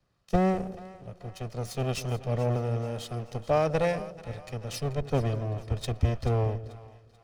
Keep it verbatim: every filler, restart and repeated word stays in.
La concentrazione sulle parole del Santo Padre, perché da subito abbiamo percepito